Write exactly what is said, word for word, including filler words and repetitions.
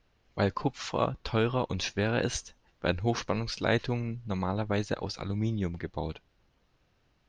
Weil Kupfer teurer und schwerer ist, werden Hochspannungsleitungen normalerweise aus Aluminium gebaut.